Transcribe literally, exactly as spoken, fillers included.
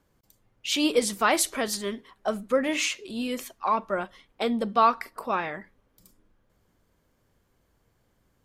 She is Vice President of British Youth Opera and the Bach Choir.